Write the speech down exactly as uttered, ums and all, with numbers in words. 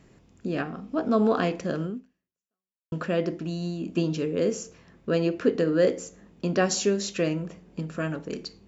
ya what normal item incredibly dangerous when you put the words industrial strength in front of it